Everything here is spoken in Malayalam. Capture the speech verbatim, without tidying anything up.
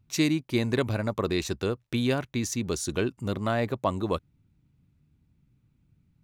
പുതുച്ചേരി കേന്ദ്രഭരണ പ്രദേശത്ത് പിആർടിസി ബസുകൾ നിർണായക പങ്ക് വഹിക്കുന്നു.